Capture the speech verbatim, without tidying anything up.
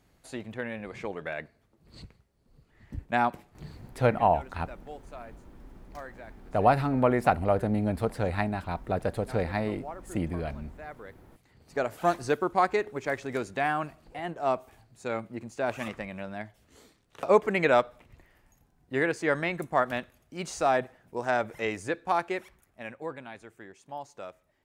so you can turn it into a shoulder bag. Now เชิญออกครับแต่ว่าทางบริษัทของเราจะมีเงินชดเชยให้นะครับเราจะชดเชยให้สี่เดือน It's got a front zipper pocket which actually goes down and up so you can stash anything in there. Opening it up, you're going to see our main compartment. Each side will have a zip pocket and an organizer for your small stuff.